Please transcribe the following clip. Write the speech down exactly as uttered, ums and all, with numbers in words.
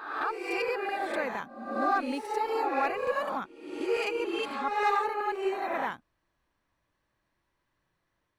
ᱟᱢ ᱴᱷᱤᱠᱮᱢ ᱢᱮᱱ ᱚᱪᱚᱭᱮᱫᱟ ᱱᱚᱣᱟ ᱢᱤᱠᱥᱪᱟᱨ ᱨᱮᱭᱟᱜ ᱳᱣᱟᱨᱮᱱᱴᱤ ᱵᱟᱹᱱᱩᱜᱼᱟ? ᱤᱧ ᱮᱠᱮᱱ ᱢᱤᱫ ᱦᱟᱯᱛᱟ ᱞᱟᱦᱟᱨᱮ ᱱᱚᱣᱟᱧ ᱠᱤᱨᱤᱧ ᱟᱠᱟᱫᱟ !